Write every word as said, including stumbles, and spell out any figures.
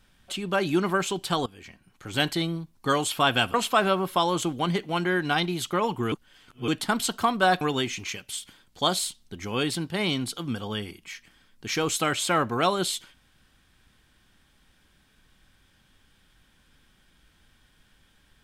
To you by Universal Television, presenting Girls five Eva. Girls five Eva follows a one-hit wonder nineties girl group who attempts a comeback in relationships, plus the joys and pains of middle age. The show stars Sara Bareilles,